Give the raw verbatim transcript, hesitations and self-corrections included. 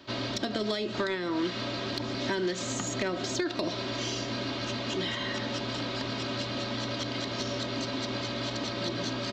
of the light brown on the scalp circle.